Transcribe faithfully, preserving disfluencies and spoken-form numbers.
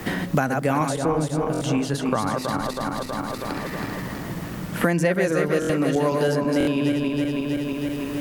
by the gospel of Jesus Christ. Friends, every other religion in the world doesn't need